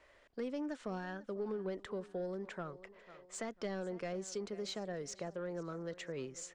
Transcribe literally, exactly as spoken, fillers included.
Leaving the fire, the woman went to a fallen trunk, sat down and gazed into the shadows gathering among the trees.